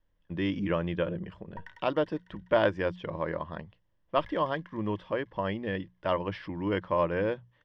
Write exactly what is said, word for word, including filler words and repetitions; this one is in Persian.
ایرانی داره میخونه. البته تو بعضی از جاهای آهنگ. وقتی آهنگ رو نوت‌های پایینه، در واقع شروع کاره،